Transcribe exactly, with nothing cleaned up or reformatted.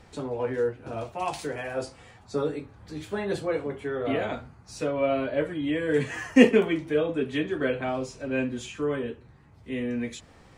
son-in-law here, uh, Foster, has. So explain this what, what you're... Uh, yeah, so uh, every year we build a gingerbread house and then destroy it in... Ex